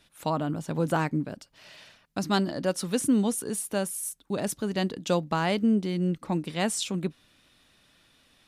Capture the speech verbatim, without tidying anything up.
fordern, was er wohl sagen wird. Was man dazu wissen muss, ist, dass U S-Präsident Joe Biden den Kongress schon ge-